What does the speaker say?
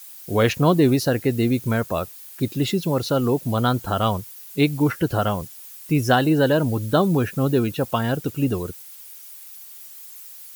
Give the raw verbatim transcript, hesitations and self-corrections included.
वैष्णो देवीसारके देवीक मेळपाक, कितलींशींच वर्सां लोक मनांत थारावन, एक गोश्ट थारावन, ती जाली जाल्यार मुद्दाम वैष्णो देवीच्या पांयार तकली दवरतात.